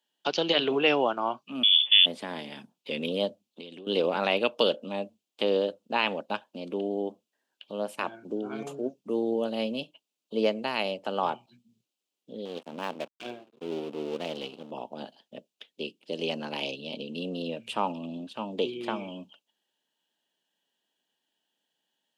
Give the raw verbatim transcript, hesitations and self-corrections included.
เขาจะเรียนรู้เร็วอะเนาะอืมใช่ใช่ครับเดี๋ยวนี้เรียนรู้เร็วอะไรก็เปิดมาเจอได้หมดนะเนี่ยดูโทรศัพท์ดู YouTube ดูอะไรนี่เรียนได้ตลอดเออสามารถแบบดูดูได้เลยจะบอกว่าแบบเด็กจะเรียนอะไรอย่างเงี้ยเดี๋ยวนี้มีแบบช่องช่องเด็กช่อง